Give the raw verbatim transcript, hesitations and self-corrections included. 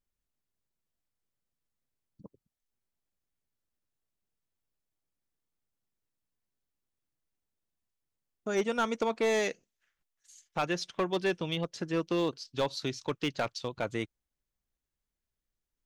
তো এই জন্য আমি তোমাকে সাজেস্ট করবো যে তুমি হচ্ছে যেহেতু জব সুইচ করতেই চাচ্ছ, কাজে